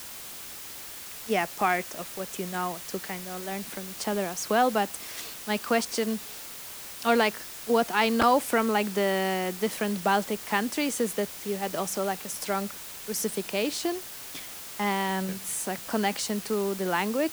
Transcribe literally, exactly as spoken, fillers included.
yeah, part of what you know, to kind of learn from each other as well. But my question, or like what I know from like the different Baltic countries, is that you had also like a strong Russification and a connection to the language.